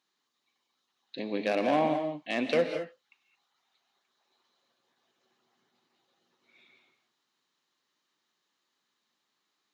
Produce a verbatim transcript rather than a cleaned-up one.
I think we got them all. Enter.